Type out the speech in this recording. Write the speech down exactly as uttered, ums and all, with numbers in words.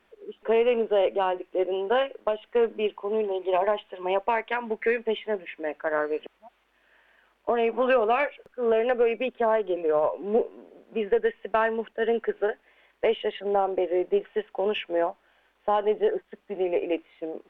Karadeniz'e geldiklerinde başka bir konuyla ilgili araştırma yaparken bu köyün peşine düşmeye karar veriyorlar. Orayı buluyorlar. Akıllarına böyle bir hikaye geliyor. Bizde de Sibel Muhtar'ın kızı beş yaşından beri dilsiz konuşmuyor. Sadece ıslık diliyle iletişim